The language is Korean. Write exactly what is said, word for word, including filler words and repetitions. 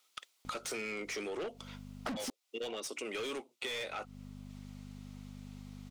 같은 규모로 어, 모아놔서 좀 여유롭게 아,